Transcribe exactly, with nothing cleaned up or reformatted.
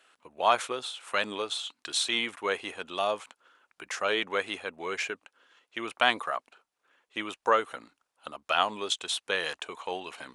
But wifeless, friendless, deceived where he had loved, betrayed where he had worshipped, he was bankrupt. He was broken, and a boundless despair took hold of him.